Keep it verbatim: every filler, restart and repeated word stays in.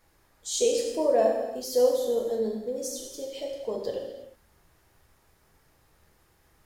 Sheikhpura is also an administrative headquarter.